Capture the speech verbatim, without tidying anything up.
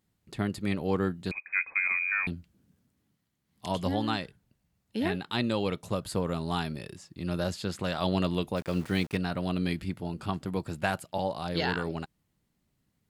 turned to me and ordered just all the whole night. Yeah. And I know what a club soda and lime is. You know, that's just like, I want to look like I'm drinking. I don't want to make people uncomfortable because that's all I yeah. order when I